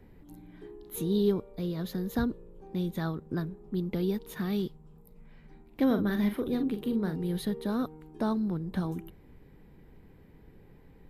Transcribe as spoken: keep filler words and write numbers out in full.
只要你有信心，你就能面對一切。今日馬太福音嘅經文描述咗當門徒